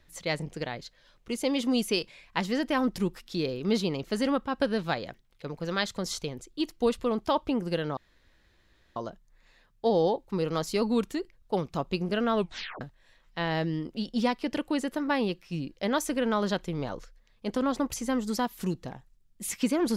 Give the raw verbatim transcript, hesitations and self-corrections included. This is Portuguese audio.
cereais integrais. Por isso é mesmo isso. É, às vezes até há um truque que é, imaginem, fazer uma papa de aveia, que é uma coisa mais consistente, e depois pôr um topping de granola. Ou comer o nosso iogurte com um topping de granola. Um, e, e há aqui outra coisa também, é que a nossa granola já tem mel, então nós não precisamos de usar fruta. Se quisermos